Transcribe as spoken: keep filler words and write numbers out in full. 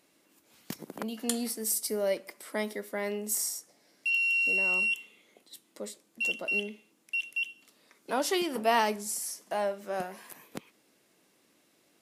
And you can use this to, like, prank your friends. You know, just push the button. And I'll show you the bags of, uh,